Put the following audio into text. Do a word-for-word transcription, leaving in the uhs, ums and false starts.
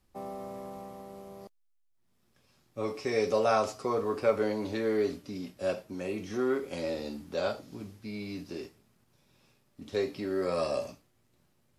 Okay, the last chord we're covering here is the F major, and that would be the, you take your uh,